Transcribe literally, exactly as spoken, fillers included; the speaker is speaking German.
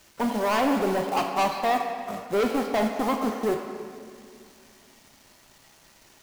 und reinigen das Abwasser, welches dann zurückgeführt